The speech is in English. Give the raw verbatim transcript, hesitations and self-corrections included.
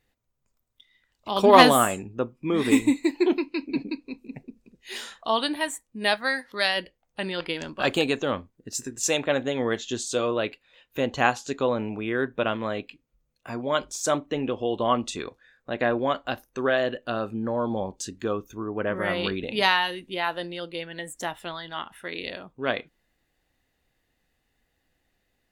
Alden Coraline, has... the movie. Alden has never read a Neil Gaiman book. I can't get through them. It's the same kind of thing where it's just so like fantastical and weird, but I'm like, I want something to hold on to. Like, I want a thread of normal to go through whatever right. I'm reading. Yeah, yeah, the Neil Gaiman is definitely not for you. Right.